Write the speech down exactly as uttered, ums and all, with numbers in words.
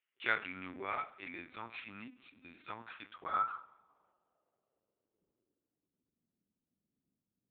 Carinois et les Anchrinites des Ancrétoires.